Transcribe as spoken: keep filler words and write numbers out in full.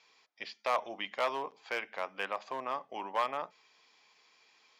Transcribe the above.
Está ubicado cerca de la zona urbana